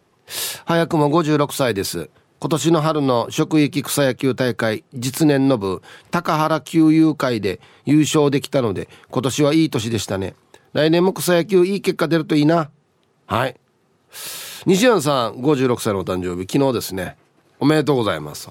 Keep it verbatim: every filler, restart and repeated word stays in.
早くもごじゅうろくさいです。今年の春の職域草野球大会実年の部高原球友会で優勝できたので、今年はいい年でしたね。来年も草野球いい結果出るといいな。はい、西安さんごじゅうろくさいのお誕生日昨日ですね。おめでとうございます。